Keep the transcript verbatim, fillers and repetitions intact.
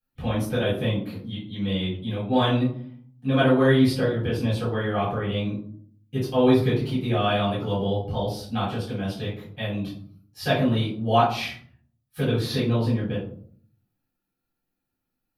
points that I think you, you made. You know, one, no matter where you start your business or where you're operating, it's always good to keep the eye on the global pulse, not just domestic. And secondly, watch for those signals in your bid.